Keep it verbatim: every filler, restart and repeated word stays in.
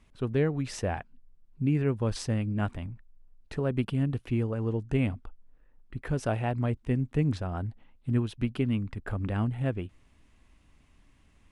So there we sat, neither of us saying nothing, till I began to feel a little damp, because I had my thin things on, and it was beginning to come down heavy.